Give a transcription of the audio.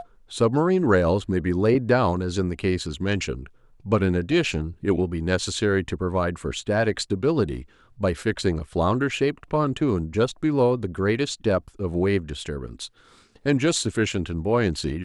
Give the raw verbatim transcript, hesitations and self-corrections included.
Submarine rails may be laid down as in the cases mentioned, but in addition, it will be necessary to provide for static stability by fixing a flounder-shaped pontoon just below the greatest depth of wave disturbance, and just sufficient in buoyancy